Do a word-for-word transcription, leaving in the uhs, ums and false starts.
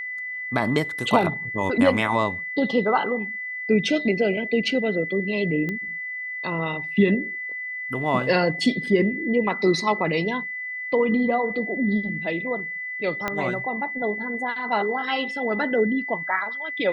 Bạn biết cái quả Chuẩn, Apollo tự mèo nhiên meo không? tôi thề với bạn luôn, từ trước đến giờ nhá, tôi chưa bao giờ tôi nghe đến à, phiến, Đúng rồi. à, chị phiến, nhưng mà từ sau quả đấy nhá, tôi đi đâu tôi cũng nhìn thấy luôn, kiểu thằng Đúng này nó rồi. còn bắt đầu tham gia vào live, xong rồi bắt đầu đi quảng cáo, xong rồi kiểu